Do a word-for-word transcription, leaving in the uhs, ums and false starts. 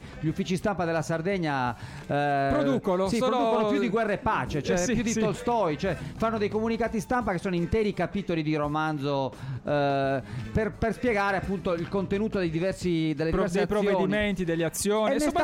gli uffici stampa della Sardegna eh, producono, sì, sono... producono più di Guerra e Pace, cioè sì, più di sì. Tolstoi, cioè fanno dei comunicati stampa che sono interi capitoli di romanzo eh, per, per spiegare appunto il contenuto dei diversi delle Pro, diverse dei azioni, provvedimenti, delle azioni. E